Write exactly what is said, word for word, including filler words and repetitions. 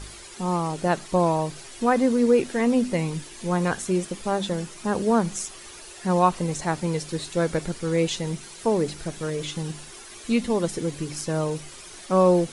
Ah, that ball! Why did we wait for anything? Why not seize the pleasure at once? How often is happiness destroyed by preparation, foolish preparation? You told us it would be so. Oh,